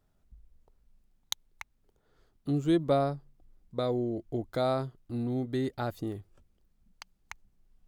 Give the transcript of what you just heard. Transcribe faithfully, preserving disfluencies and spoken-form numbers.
Nzue ba, ba o oka, nnu be afɛɛ.